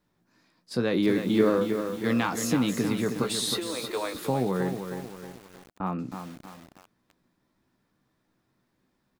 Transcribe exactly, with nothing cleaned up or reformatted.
so that you're you're you're, you're not sinning. Because if you're pursuing going forward, um,